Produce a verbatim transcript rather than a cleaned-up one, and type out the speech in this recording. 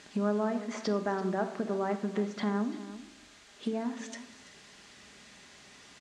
Your life is still bound up with the life of this town? He asked.